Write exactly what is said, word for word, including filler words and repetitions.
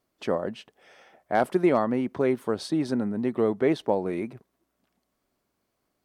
charged. After the Army, he played for a season in the Negro Baseball League.